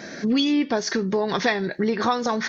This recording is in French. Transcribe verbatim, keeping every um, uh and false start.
Oui, parce que bon, enfin, les grands enfants